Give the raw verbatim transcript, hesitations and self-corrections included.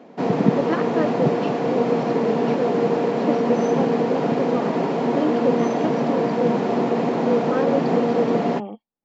The blackbird watched all this through the tree, twisting suddenly left and right, blinking at Kestrel's wings, and then finally turned into the air.